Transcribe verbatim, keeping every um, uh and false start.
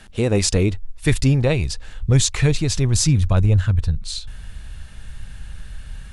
Here they stayed fifteen days, most courteously received by the inhabitants.